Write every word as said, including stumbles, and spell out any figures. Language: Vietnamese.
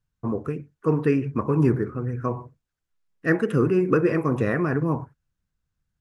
một cái công ty mà có nhiều việc hơn hay không? Em cứ thử đi, bởi vì em còn trẻ mà, đúng không?